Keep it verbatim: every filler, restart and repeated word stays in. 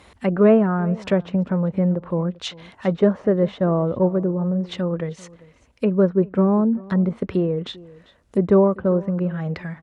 A grey arm stretching from within the porch adjusted a shawl over the woman's shoulders. It was withdrawn and disappeared, the door closing behind her.